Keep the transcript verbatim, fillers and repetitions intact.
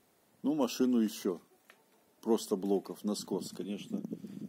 Ну, машину еще. Просто блоков, наскос, конечно,